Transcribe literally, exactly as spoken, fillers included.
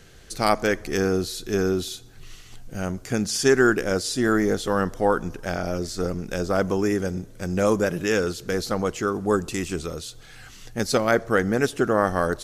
This topic is is um, considered as serious or important as um, as I believe and, and know that it is based on what your word teaches us. And so I pray, minister to our hearts,